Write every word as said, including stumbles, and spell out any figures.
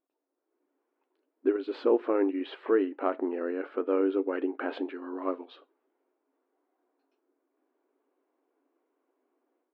There is a cell phone use free parking area for those awaiting passenger arrivals.